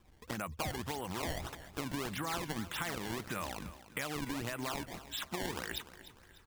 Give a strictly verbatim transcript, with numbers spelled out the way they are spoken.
and a body full of rock into a drive entirely its own. L E D headlights, spoilers,